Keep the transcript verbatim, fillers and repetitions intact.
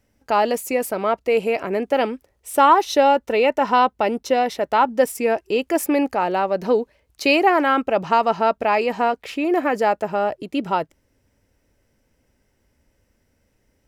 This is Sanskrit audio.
कालस्य समाप्तेः अनन्तरं सा.श.त्रयतः पञ्च शताब्दस्य एकस्मिन् कालावधौ चेरानां प्रभावः प्रायः क्षीणः जातः इति भाति।